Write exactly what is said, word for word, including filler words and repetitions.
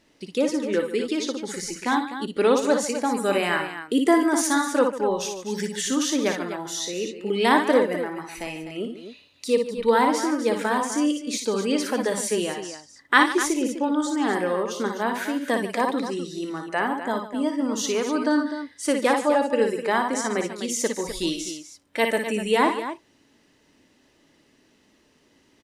βιβλιοθήκες, όπου φυσικά η πρόσβαση ήταν δωρεάν. Ήταν ένας άνθρωπος που διψούσε για γνώση, που λάτρευε να μαθαίνει και που του άρεσε να διαβάζει ιστορίες φαντασίας. Άρχισε λοιπόν ως νεαρός να γράφει τα δικά του διηγήματα, τα οποία δημοσιεύονταν σε διάφορα περιοδικά της Αμερικής της εποχής. Κατά τη διάρκεια